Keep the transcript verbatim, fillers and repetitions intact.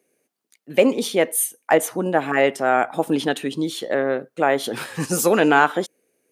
Wenn ich jetzt als Hundehalter hoffentlich natürlich nicht, äh, gleich so 'ne Nachricht